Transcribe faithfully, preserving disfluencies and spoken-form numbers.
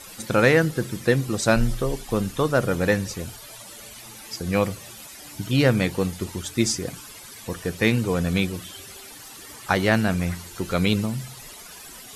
mostraré ante tu templo santo con toda reverencia. Señor, guíame con tu justicia, porque tengo enemigos. Alláname tu camino